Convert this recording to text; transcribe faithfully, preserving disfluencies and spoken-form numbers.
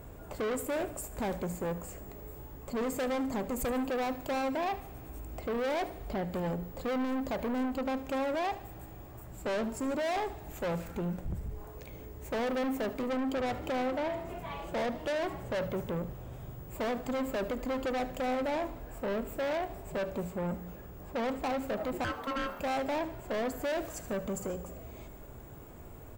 three six thirty six, three seven thirty seven के बाद क्या होगा, three eight thirty eight, three nine thirty nine के बाद क्या होगा, four zero forty, four one forty one के बाद क्या होगा, four to forty two, four three forty three के बाद क्या होगा, four four forty four, four five forty five के बाद क्या होगा, फोर सिक्स फोर्टी सिक्स,